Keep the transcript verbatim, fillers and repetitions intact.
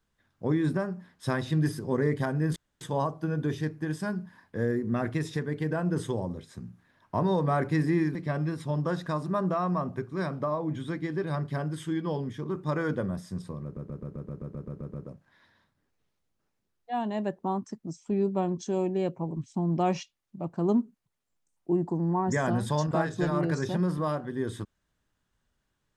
O yüzden sen şimdi oraya kendin su hattını döşettirsen e, merkez şebekeden de su alırsın. Ama o merkezi kendi sondaj kazman daha mantıklı. Hem daha ucuza gelir hem kendi suyun olmuş olur. Para ödemezsin sonra da da da da da da da da da da. Yani evet, mantıklı. Suyu bence öyle yapalım. Sondaj bakalım, uygun Yani varsa sondajcı çıkartılabilirse. arkadaşımız var biliyorsun.